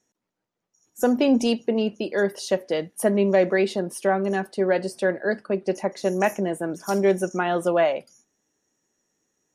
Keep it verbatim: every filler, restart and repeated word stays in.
Something deep beneath the Earth shifted, sending vibrations strong enough to register an earthquake detection mechanisms hundreds of miles away.